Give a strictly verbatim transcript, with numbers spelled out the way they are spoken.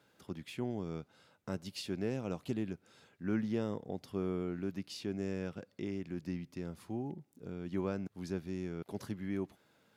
introduction, euh, un dictionnaire. Alors, quel est le, le lien entre le dictionnaire et le D U T Info ? euh, Johan, vous avez euh, contribué au